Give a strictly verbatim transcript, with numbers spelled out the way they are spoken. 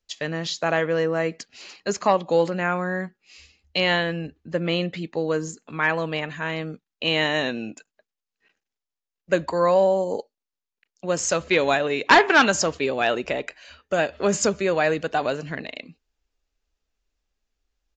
finish that I really liked. It was called Golden Hour, and the main people was Milo Manheim, and the girl was Sophia Wiley. I've been on a Sophia Wiley kick, but was Sophia Wiley, but that wasn't her name.